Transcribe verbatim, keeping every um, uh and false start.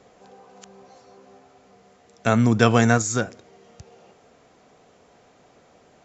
а ну давай назад